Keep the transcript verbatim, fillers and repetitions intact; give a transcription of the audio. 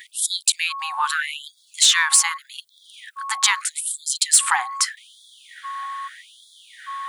He'd made me what I, the sheriff's enemy, but the gentle was his friend.